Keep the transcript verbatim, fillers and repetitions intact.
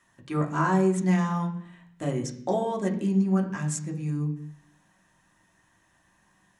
At your eyes now, that is all that anyone asks of you.